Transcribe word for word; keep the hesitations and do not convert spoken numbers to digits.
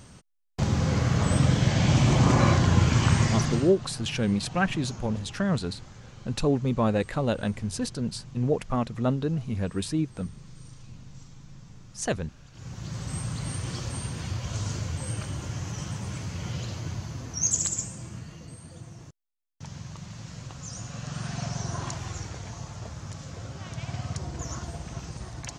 Master Walks has shown me splashes upon his trousers, and told me by their colour and consistence in what part of London he had received them. seven.